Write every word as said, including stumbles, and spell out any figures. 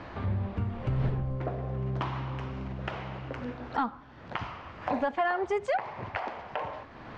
Aa, Zafer amcacığım.